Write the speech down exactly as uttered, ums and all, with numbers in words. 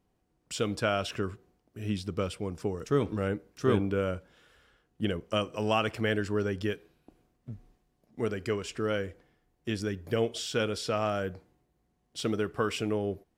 some tasks are he's the best one for it. True. Right. True. And, uh, you know, a, a lot of commanders where they get, where they go astray is they don't set aside some of their personal